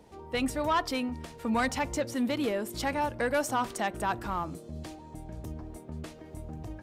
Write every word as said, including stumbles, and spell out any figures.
Thanks for watching! For more tech tips and videos, check out ergo soft tech dot com.